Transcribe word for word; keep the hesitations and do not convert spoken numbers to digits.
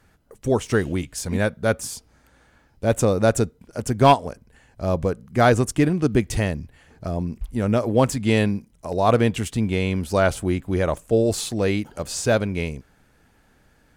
four straight weeks. I mean, that that's that's a that's a that's a gauntlet. Uh, but guys, let's get into the Big Ten. Um, you know, no, once again, a lot of interesting games last week. We had a full slate of seven games.